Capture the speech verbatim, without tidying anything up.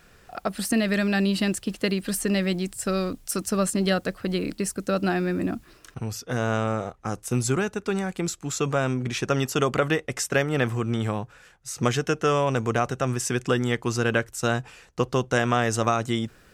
a prostě nevyrovnaný ženský, který prostě nevědí, co, co, co vlastně dělat, tak chodí diskutovat na M M I, no. A cenzurujete to nějakým způsobem, když je tam něco doopravdy extrémně nevhodného? Smažete to nebo dáte tam vysvětlení jako z redakce, toto téma je zavádějí?